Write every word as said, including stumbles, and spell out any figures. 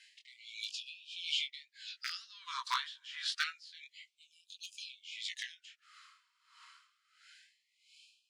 She's dancing, she's a catch.